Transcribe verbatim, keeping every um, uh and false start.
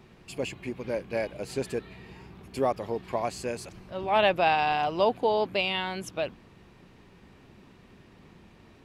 special people that, that assisted throughout the whole process. A lot of uh, local bands, but